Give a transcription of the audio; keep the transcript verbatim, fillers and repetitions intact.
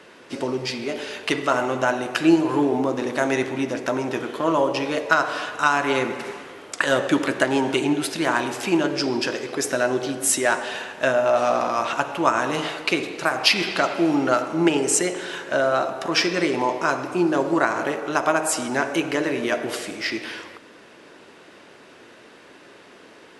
tipologie che vanno dalle clean room, delle camere pulite altamente tecnologiche, a aree eh, più prettamente industriali, fino a giungere, e questa è la notizia eh, attuale, che tra circa un mese eh, procederemo ad inaugurare la palazzina e galleria uffici.